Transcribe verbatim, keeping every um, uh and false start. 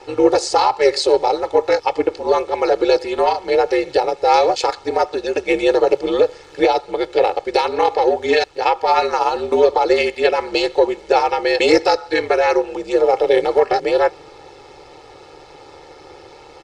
උඩට සාපේක්ෂව බලනකොට අපිට පුළුවන්කම ලැබිලා තියෙනවා මේ රටේ ජනතාව ශක්තිමත් විදිහට ගෙනියන වැඩපිළිවෙල ක්‍රියාත්මක කරන්න. අපි දන්නවා පහුගිය යහපාලන ආණ්ඩුව බලයේ හිටියනම් මේ කොවිඩ් දහනවය මේ තත්ත්වෙන් බැලෑරුම් විදිහට රටට එනකොට මේ රට